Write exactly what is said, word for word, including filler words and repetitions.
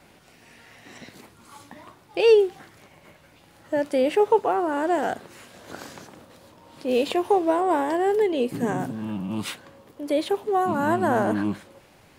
Ei! Deixa eu roubar a Lara. Deixa eu roubar a Lara, Nanica. Deixa eu roubar a Lara.